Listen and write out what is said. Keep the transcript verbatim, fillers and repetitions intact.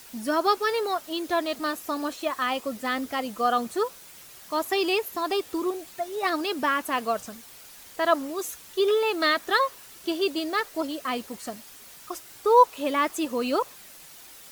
जब पनि म इन्टरनेटमा समस्या आएको जानकारी गराउँछु, कसैले सधैँ तुरुन्तै आउने बाचा गर्छन्, तर मुस्किलले मात्र केही दिनमा कोही आइपुग्छन्। कस्तो खेलाची हो यो!